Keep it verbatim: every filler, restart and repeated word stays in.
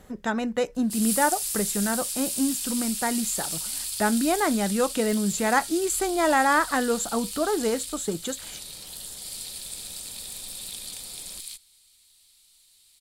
económicamente intimidado, presionado e instrumentalizado. También añadió que denunciará y señalará a los autores de estos hechos